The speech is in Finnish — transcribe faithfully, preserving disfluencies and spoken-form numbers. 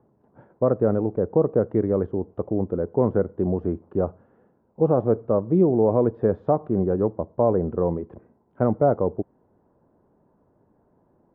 Vartiainen lukee korkeakirjallisuutta, kuuntelee konserttimusiikkia, osaa soittaa viulua, hallitsee sakin ja jopa palindromit. Hän on pääkaupunki